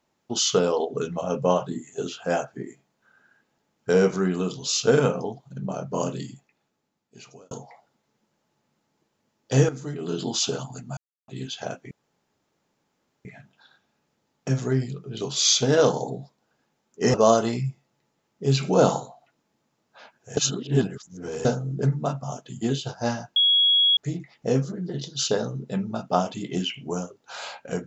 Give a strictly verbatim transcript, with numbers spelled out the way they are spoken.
cell in my body is happy. Every little cell in my body is well. Every little cell in my body is happy. And every little cell in my body is well. Every little cell in my body is happy. Every little cell in my body is well. Every